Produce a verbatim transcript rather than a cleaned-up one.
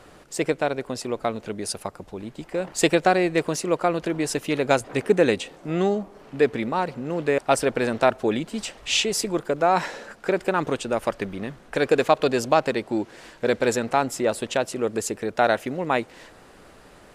Secretarul de Consiliu Local nu trebuie să facă politică, secretarii de Consiliu Local nu trebuie să fie legați decât de legi, nu de primari, nu de alți reprezentari politici și sigur că da, cred că n-am procedat foarte bine. Cred că de fapt o dezbatere cu reprezentanții asociațiilor de secretari ar fi mult mai